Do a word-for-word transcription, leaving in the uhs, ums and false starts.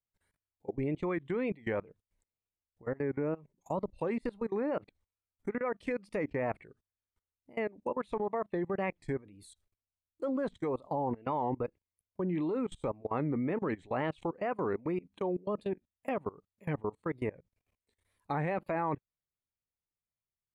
what we enjoyed doing together. Where did uh, all the places we lived? Who did our kids take after? And what were some of our favorite activities? The list goes on and on, but when you lose someone, the memories last forever, and we don't want to ever, ever forget. I have found